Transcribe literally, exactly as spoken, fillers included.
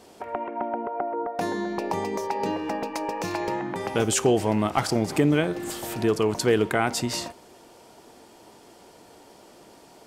We hebben een school van achthonderd kinderen, verdeeld over twee locaties.